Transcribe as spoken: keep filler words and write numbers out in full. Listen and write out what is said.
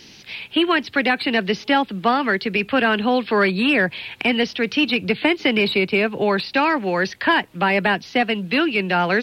He wants production of the stealth bomber to be put on hold for a year and the Strategic Defense Initiative, or Star Wars, cut by about seven billion dollars.